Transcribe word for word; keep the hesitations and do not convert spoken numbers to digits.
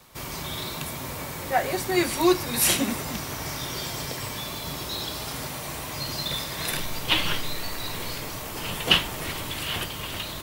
Ja, eerst met je voeten misschien.